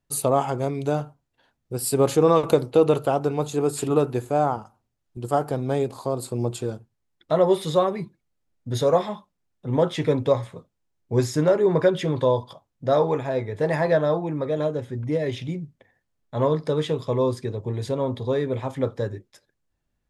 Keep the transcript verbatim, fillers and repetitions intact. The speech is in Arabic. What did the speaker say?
الصراحة جامدة. بس برشلونة كانت تقدر تعدي الماتش ده، بس لولا الدفاع. الدفاع كان ميت خالص في الماتش ده. انا بص يا صاحبي، بصراحة الماتش كان تحفة، والسيناريو ما كانش متوقع. ده اول حاجة. تاني حاجة، انا اول ما جه الهدف في الدقيقة عشرين، انا قلت يا باشا خلاص كده، كل سنة وانت طيب، الحفلة ابتدت.